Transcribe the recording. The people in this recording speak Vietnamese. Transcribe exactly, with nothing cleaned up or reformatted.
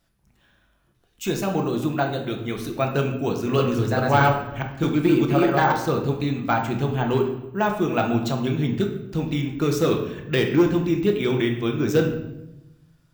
Chuyển sang một nội dung đang nhận được nhiều sự quan tâm của dư luận thời gian qua. Thưa quý vị, theo lãnh đạo Sở Thông tin và Truyền thông Hà Nội, loa phường là một trong những hình thức thông tin cơ sở để đưa thông tin thiết yếu đến với người dân.